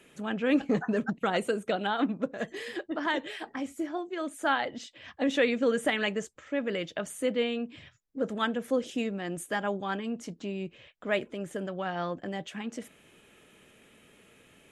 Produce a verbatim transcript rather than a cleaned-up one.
wondering, the price has gone up, but, but I still feel such, I'm sure you feel the same, like this privilege of sitting with wonderful humans that are wanting to do great things in the world, and they're trying to